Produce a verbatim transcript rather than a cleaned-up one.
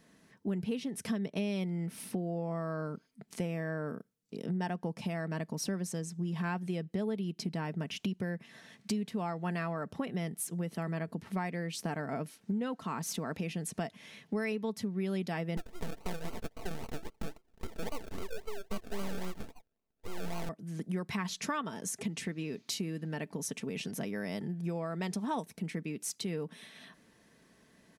when patients come in for their medical care, medical services, we have the ability to dive much deeper due to our one hour appointments with our medical providers that are of no cost to our patients, but we're able to really dive in your past traumas contribute to the medical situations that you're in. Your mental health contributes to